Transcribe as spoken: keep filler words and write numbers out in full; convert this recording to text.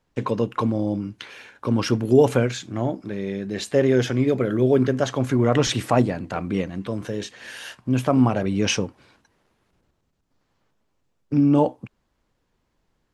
Echo Dot como, como subwoofers, ¿no? De, de estéreo, de sonido, pero luego intentas configurarlos y fallan también. Entonces, no es tan maravilloso. No,